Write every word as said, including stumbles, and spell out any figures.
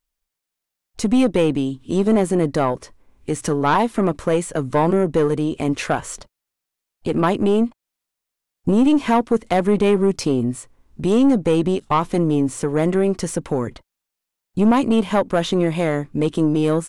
To be a baby, even as an adult, is to lie from a place of vulnerability and trust. It might mean needing help with everyday routines. Being a baby often means surrendering to support. You might need help brushing your hair, making meals,